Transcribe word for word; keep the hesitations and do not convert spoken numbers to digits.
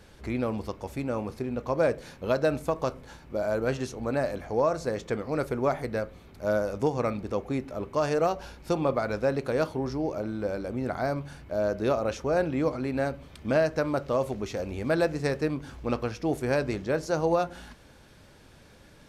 والمثقفين وممثلي النقابات. غدا فقط مجلس أمناء الحوار سيجتمعون في الواحدة ظهرا بتوقيت القاهرة، ثم بعد ذلك يخرج الأمين العام ضياء رشوان ليعلن ما تم التوافق بشأنه. ما الذي سيتم مناقشته في هذه الجلسة هو